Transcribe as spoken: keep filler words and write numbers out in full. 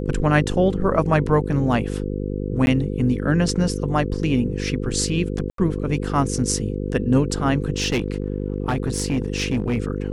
But when I told her of my broken life, when, in the earnestness of my pleading, she perceived the proof of a constancy that no time could shake, I could see that she wavered.